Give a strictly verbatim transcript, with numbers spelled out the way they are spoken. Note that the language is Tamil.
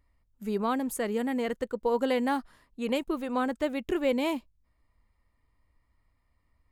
விமானம் சரியான நேரத்துக்கு போகலேன்னா இணைப்பு விமானத்த விட்ருவேனே.